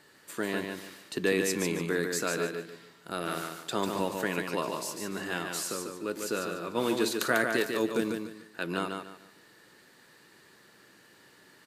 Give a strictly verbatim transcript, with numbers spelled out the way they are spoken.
Fran, today it's me. I'm very excited. Uh, Tom Paul Franta Claus in the house. So let's, uh, I've only just cracked it open. I've not